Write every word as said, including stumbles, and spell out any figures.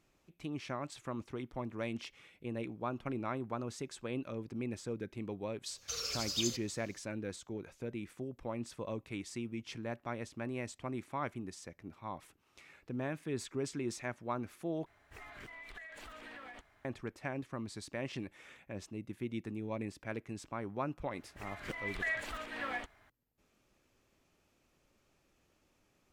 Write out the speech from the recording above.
eighteen shots from three-point range in a one twenty-nine one oh six win over the Minnesota Timberwolves. Shai Gilgeous-Alexander scored thirty-four points for O K C, which led by as many as twenty-five in the second half. The Memphis Grizzlies have won four and returned from suspension as they defeated the New Orleans Pelicans by one point after overtime.